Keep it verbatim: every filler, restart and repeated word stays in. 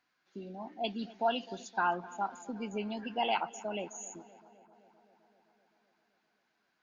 Il manoscritto bizantino è di Ippolito Scalza su disegno di Galeazzo Alessi.